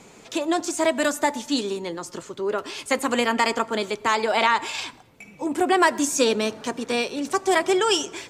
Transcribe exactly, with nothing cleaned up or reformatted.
che non ci sarebbero stati figli nel nostro futuro. Senza voler andare troppo nel dettaglio, era un problema di seme, capite? Il fatto era che lui